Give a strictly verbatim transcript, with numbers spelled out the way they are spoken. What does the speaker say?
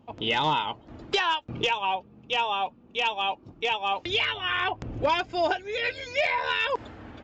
Yellow. Yellow. Yellow. Yellow. Yellow. Yellow. Yellow. One full. Yellow.